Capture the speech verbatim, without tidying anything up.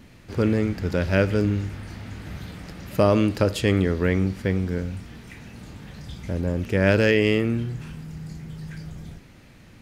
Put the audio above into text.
Opening to the heaven, thumb touching your ring finger, and then gather in